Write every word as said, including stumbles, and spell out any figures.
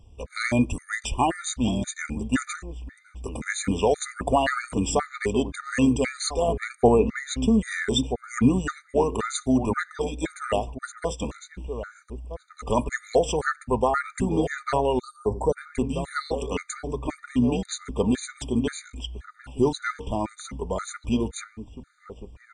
and to high speed with these. The Commission is also required to consolidate maintain staff for at least two years for New York workers who directly interact with customers. The company also has to provide a two million dollars of credit to be held until the company meets the Commission's conditions. Hillsdale Town Supervisor Peter